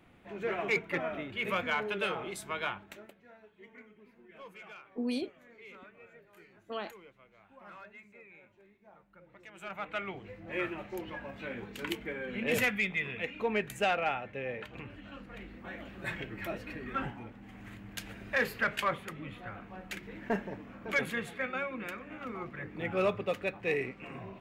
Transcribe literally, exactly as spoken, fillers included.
Chi fa carta? Tu? Chi fa carta? Oui. Ouais. Perché mi sono fatta a lui? È una cosa pazzesca. In chi si è vendito? È come zarate. E sta a posto qui sta. Poi se stemma una, uno non lo prego. Nico, dopo tocca a te.